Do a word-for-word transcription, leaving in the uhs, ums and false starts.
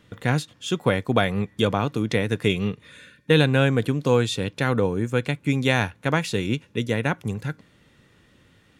Podcast Sức khỏe của bạn do Báo Tuổi Trẻ thực hiện. Đây là nơi mà chúng tôi sẽ trao đổi với các chuyên gia, các bác sĩ để giải đáp những thắc